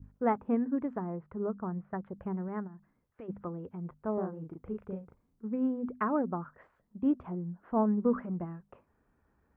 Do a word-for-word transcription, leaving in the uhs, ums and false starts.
Let him who desires to look on such a panorama, faithfully and thoroughly depicted, read Auerbach's Die Thelm von Buchenberg.